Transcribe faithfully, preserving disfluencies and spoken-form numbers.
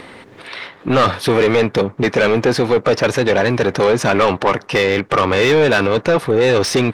No, sufrimiento. Literalmente eso fue para echarse a llorar entre todo el salón, porque el promedio de la nota fue de dos punto cinco.